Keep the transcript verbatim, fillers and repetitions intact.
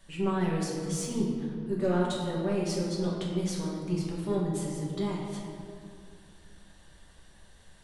Admirers of the scene, who go out of their way so as not to miss one of these performances of death.